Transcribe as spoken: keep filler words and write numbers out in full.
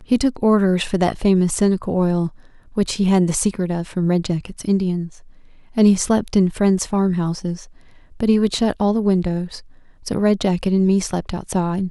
He took orders for that famous Seneca oil, which he had the secret of from Red Jacket's Indians, and he slept in friends' farmhouses, but he would shut all the windows, so Red Jacket and me slept outside.